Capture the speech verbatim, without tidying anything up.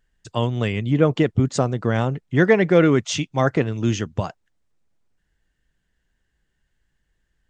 only, and you don't get boots on the ground, you're going to go to a cheap market and lose your butt.